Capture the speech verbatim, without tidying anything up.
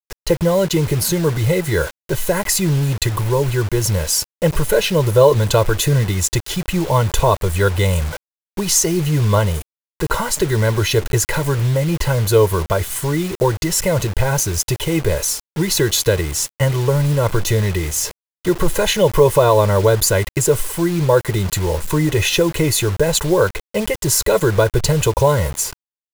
technology and consumer behavior, the facts you need to grow your business, and professional development opportunities to keep you on top of your game. We save you money. The cost of your membership is covered many times over by free or discounted passes to K B I S, research studies, and learning opportunities. Your professional profile on our website is a free marketing tool for you to showcase your best work and get discovered by potential clients.